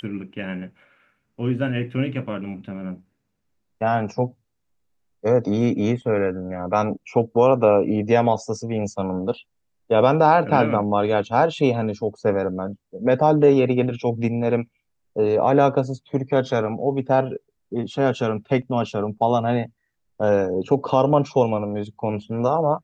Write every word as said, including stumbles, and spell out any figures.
küsürlük yani. O yüzden elektronik yapardım muhtemelen. Yani çok, evet, iyi iyi söyledin ya. Ben çok bu arada E D M hastası bir insanımdır. Ya ben de her Öyle mi? telden var gerçi. Her şeyi hani çok severim ben. Metal de yeri gelir çok dinlerim. Ee, alakasız türkü açarım. O biter, e, şey açarım, tekno açarım falan, hani e, çok karman çormanın müzik konusunda ama